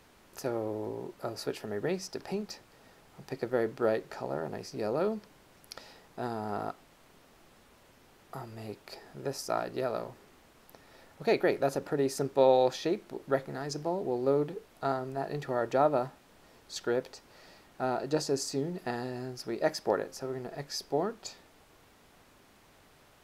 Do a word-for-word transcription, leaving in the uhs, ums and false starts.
So I'll switch from erase to paint. I'll pick a very bright color, a nice yellow. Uh, I'll make this side yellow. Okay, great. That's a pretty simple shape, recognizable. We'll load um, that into our Java script uh, just as soon as we export it. So we're going to export